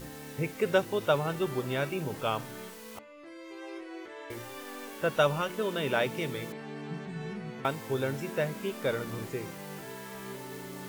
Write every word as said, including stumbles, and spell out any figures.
हिकु दफ़ो तव्हांजो बुनियादी मुक़ाम त तव्हांखे उन इलाइक़े में दुकान खोलण जी तहक़ीक़ करणु घुरिजे।